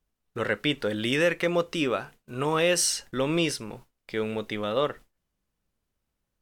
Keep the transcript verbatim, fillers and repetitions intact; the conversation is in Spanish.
Lo repito, el líder que motiva no es lo mismo que un motivador.